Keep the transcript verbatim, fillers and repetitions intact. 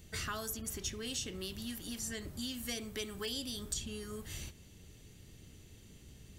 housing situation. Maybe you've even even been waiting to